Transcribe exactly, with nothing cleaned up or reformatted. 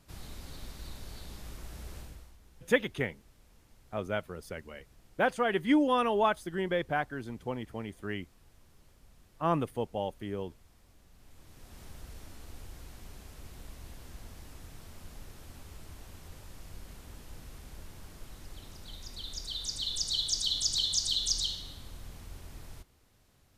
Ticket King. How's that for a segue? That's right. If you want to watch the Green Bay Packers in twenty twenty-three on the football field,